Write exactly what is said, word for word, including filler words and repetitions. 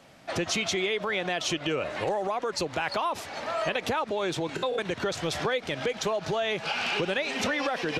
to Chichi Avery, and that should do it. Oral Roberts will back off, and the Cowboys will go into Christmas break in Big twelve play with an eight and three record.